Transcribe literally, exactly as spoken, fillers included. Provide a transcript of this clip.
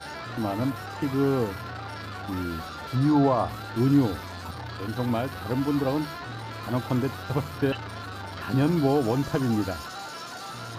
많은 피그 이 비유와 은유 정말 다른 분들하고는 단언컨대 제가 봤을 때 단연 뭐 원탑입니다.